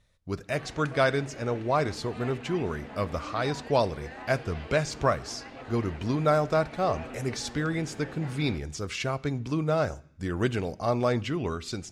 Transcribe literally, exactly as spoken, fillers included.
With expert guidance and a wide assortment of jewelry of the highest quality at the best price. Go to Blue Nile dot com and experience the convenience of shopping Blue Nile, the original online jeweler since